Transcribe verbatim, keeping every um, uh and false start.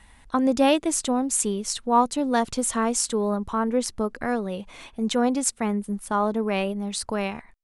On the day the storm ceased, Walter left his high stool and ponderous book early, and joined his friends in solid array in their square.